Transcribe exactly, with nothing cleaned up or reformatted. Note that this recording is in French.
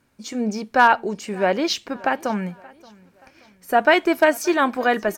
Si tu me dis pas où tu veux aller, je peux pas t'emmener. Ça n'a pas été facile hein, pour elle parce